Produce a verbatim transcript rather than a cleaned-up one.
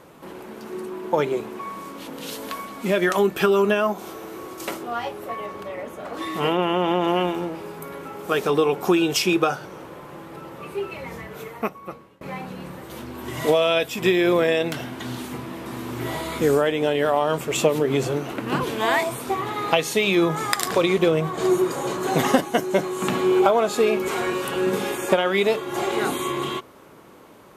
Oye. You have your own pillow now? Well, I put it in there, so. Mm, like a little Queen Sheba. What you doing? You're writing on your arm for some reason. No, I'm not. I see you. What are you doing? I want to see. Can I read it?